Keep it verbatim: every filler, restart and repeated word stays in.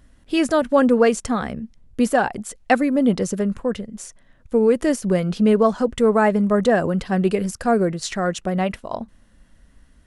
He is not one to waste time. Besides, every minute is of importance, for with this wind he may well hope to arrive in Bordeaux in time to get his cargo discharged by nightfall.